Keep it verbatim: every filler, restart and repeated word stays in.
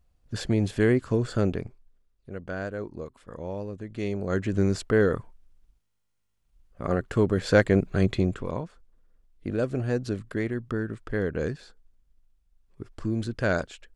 This means very close hunting and a bad outlook for all other game larger than the sparrow. On October second, nineteen twelve, eleven heads of greater bird of paradise, with plumes attached,